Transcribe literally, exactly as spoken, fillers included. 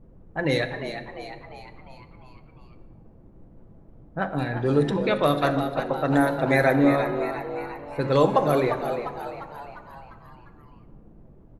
Aneh ya. Aneh ya, aneh ya, aneh ya, aneh ya, aneh ya, aneh ya. Heeh, dulu itu mungkin apa kan apa karena kameranya kegelombang kali ya.